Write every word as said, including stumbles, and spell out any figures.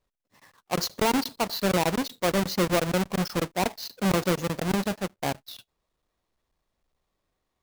Els plans parcel·laris poden ser igualment consultats en els ajuntaments afectats.